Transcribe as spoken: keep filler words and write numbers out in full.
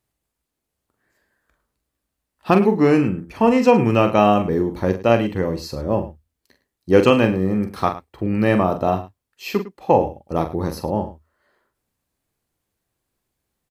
한국은 편의점 문화가 매우 발달이 되어 있어요. 예전에는 각 동네마다 슈퍼라고 해서